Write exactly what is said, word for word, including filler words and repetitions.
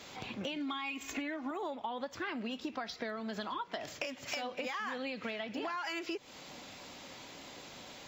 in my spare room all the time. We keep our spare room as an office. It's, so it, it's yeah. really a great idea. Well, and if you